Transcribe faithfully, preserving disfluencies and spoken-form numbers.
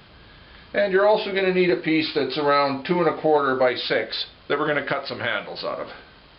And you're also going to need a piece that's around two and a quarter by six that we're going to cut some handles out of.